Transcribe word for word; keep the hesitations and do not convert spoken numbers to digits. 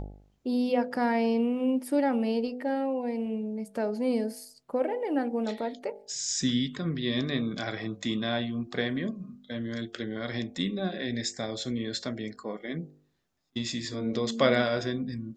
¿Y acá en Sudamérica o en Estados Unidos corren en alguna parte? Sí, también en Argentina hay un premio, un premio del Premio de Argentina. En Estados Unidos también corren. Y sí, son dos Mm, paradas en, en